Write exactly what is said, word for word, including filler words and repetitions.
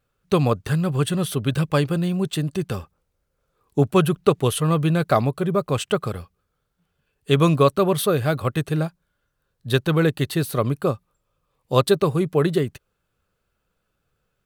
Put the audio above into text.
ତ ମଧ୍ୟାହ୍ନ ଭୋଜନ ସୁବିଧା ପାଇବା ନେଇ ମୁଁ ଚିନ୍ତିତ। ଉପଯୁକ୍ତ ପୋଷଣ ବିନା କାମ କରିବା କଷ୍ଟକର, ଏବଂ ଗତ ବର୍ଷ ଏହା ଘଟିଥିଲା ଯେତେବେଳେ କିଛି ଶ୍ରମିକ ଅଚେତ ହୋଇ ପଡ଼ିଯାଇ